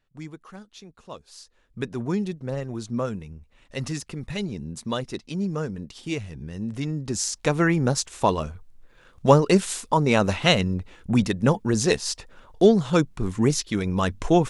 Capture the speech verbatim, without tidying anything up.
We were crouching close, but the wounded man was moaning, and his companions might at any moment hear him, and then discovery must follow. While if, on the other hand, we did not resist, all hope of rescuing my poor